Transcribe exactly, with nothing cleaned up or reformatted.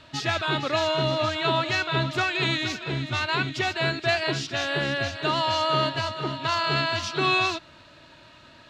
شبم رویای من تویی، منم که دل به عشق دادم مجنون.